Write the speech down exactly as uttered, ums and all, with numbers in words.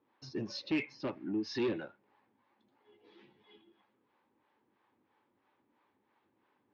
in states of Louisiana.